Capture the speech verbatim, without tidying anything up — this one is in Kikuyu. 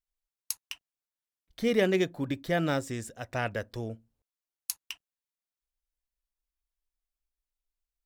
Kĩrĩa nĩ gĩkundi kĩa nurses atandatũ.